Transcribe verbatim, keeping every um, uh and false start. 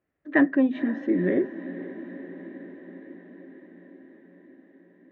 Quanto tempo que a gente não se vê?